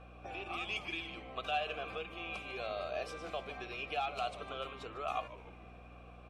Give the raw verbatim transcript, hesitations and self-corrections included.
really grill you, मतलब I remember कि ऐसे ऐसे टॉपिक दे देंगे कि आप लाजपत नगर में चल रहे हो, आप